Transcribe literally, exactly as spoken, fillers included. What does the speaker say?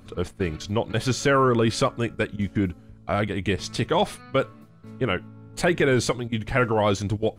of things. Not necessarily something that you could, uh, I guess, tick off, but, you know, take it as something you'd categorize into what